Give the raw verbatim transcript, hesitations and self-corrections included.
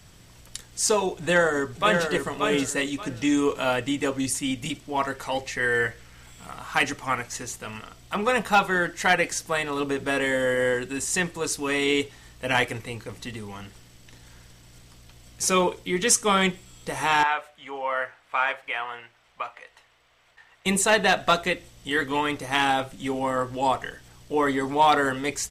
So there are a bunch of different ways that you could do a D W C, deep water culture, uh, hydroponic system. I'm going to cover, try to explain a little bit better the simplest way that I can think of to do one. So you're just going to have your five gallon bucket. Inside that bucket you're going to have your water, or your water mixed